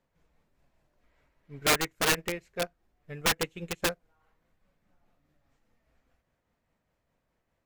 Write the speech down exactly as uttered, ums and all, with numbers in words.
Embroidered front है इसका handwork touching के साथ।